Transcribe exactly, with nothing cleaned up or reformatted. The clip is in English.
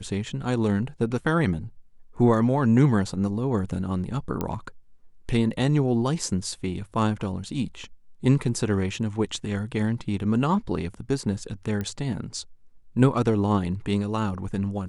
conversation, I learned that the ferrymen, who are more numerous on the lower than on the upper rock, pay an annual license fee of five dollars each, in consideration of which they are guaranteed a monopoly of the business at their stands, no other line being allowed within one